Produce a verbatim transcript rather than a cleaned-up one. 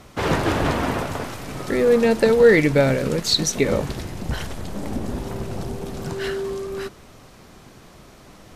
Really not that worried about it. Let's just go.